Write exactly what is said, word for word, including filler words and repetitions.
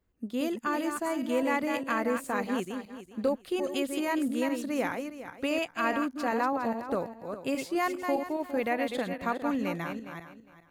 ᱜᱮᱞᱟᱨᱮᱥᱟᱭ ᱜᱮᱞᱟᱨᱮ ᱟᱨᱮ ᱥᱟᱹᱦᱤᱛ ᱫᱚᱠᱷᱤᱱ ᱮᱥᱤᱭᱟᱱ ᱜᱮᱢᱥ ᱨᱮᱭᱟᱜ ᱯᱮ ᱟᱹᱨᱩ ᱪᱟᱞᱟᱣ ᱚᱠᱛᱚ ᱮᱥᱤᱭᱟᱱ ᱠᱷᱳ ᱠᱷᱳ ᱯᱷᱮᱰᱟᱨᱮᱥᱚᱱ ᱛᱷᱟᱯᱚᱱ ᱞᱮᱱᱟ ᱾